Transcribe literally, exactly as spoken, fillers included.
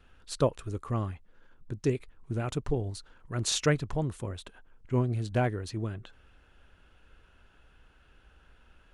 stopped with a cry, but Dick, without a pause, ran straight upon the forester, drawing his dagger as he went.